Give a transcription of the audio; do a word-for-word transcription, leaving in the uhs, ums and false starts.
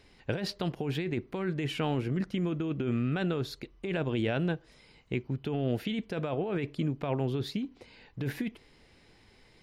Restent en projet des pôles d'échange multimodaux de Manosque et la Brianne. Écoutons Philippe Tabarot avec qui nous parlons aussi de fut